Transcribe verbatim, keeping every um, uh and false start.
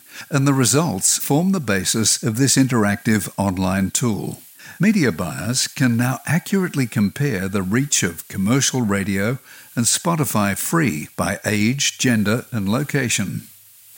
And the results form the basis of this interactive online tool. Media buyers can now accurately compare the reach of commercial radio and Spotify Free by age, gender, and location.